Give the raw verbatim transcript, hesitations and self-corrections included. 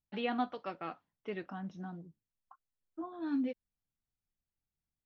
リアナとかが出る感じなんです。そうなんです。